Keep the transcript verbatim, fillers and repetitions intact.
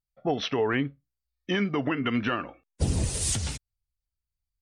Full story in the Windham Journal.